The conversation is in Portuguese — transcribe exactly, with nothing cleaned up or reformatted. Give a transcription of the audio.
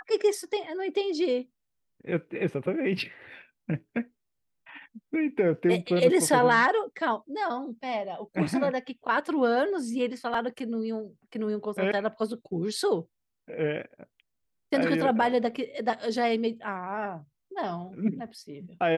O que que isso tem? Eu não entendi. Eu, exatamente. Então, eu tenho um plano Eles para fazer. falaram, calma, não, pera, o curso era daqui quatro anos e eles falaram que não iam, que não iam contratar ela por causa do curso? É, Sendo que aí, o trabalho é daqui, é da- já é meio... Ah, não, não é possível. aí